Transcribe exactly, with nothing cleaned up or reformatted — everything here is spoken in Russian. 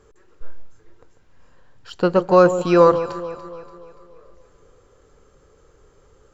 что такое фьорд